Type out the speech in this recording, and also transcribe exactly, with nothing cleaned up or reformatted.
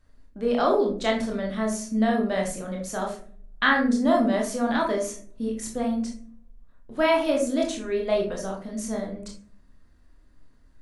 The old gentleman has no mercy on himself, and no mercy on others, he explained, where his literary labours are concerned.